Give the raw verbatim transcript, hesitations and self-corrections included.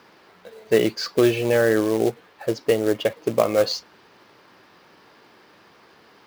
The exclusionary rule has been rejected by most